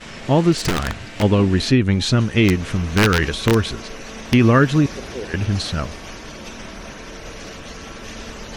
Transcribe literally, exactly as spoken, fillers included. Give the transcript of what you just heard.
All this time, although receiving some aid from various sources, he largely supported himself.